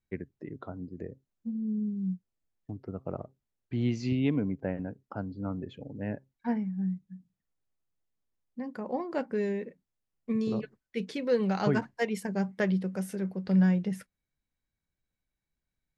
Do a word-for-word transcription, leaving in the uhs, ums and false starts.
けるっていう感じで。うん。本当だから、ビージーエム みたいな感じなんでしょうね。はいはいはい。なんか音楽によって気分が上がったり下がったりとかすることないですか？